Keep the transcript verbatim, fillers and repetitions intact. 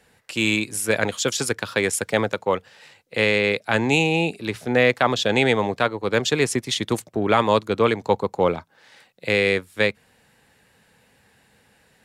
כי זה, אני חושב שזה ככה יסכם את הכל. אני לפני כמה שנים עם המותג הקודם שלי, עשיתי שיתוף פעולה מאוד גדול עם קוקה קולה. ו...